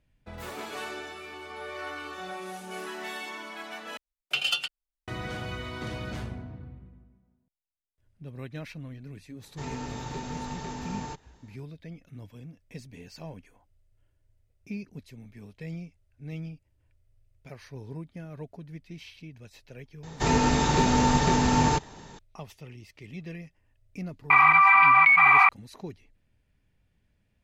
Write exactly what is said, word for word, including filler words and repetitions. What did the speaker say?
Доброго дня, шановні друзі, у студії і бюлетень новин ес бі ес Аудіо. І у цьому бюлетені нині першого грудня року дві тисячі двадцять третього австралійські лідери і напруженість на Близькому Сході.